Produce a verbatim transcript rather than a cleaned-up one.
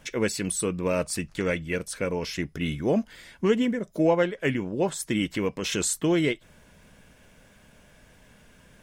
восемьсот двадцать килогерц, хороший прием. Владимир Коваль, Львов, с третьего по шестое.